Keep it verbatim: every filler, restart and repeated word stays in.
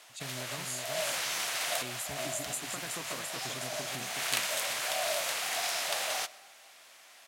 J'aime la danse. Et ils sont, ils, ils sont pas d'accord sur la stratégie d'approche.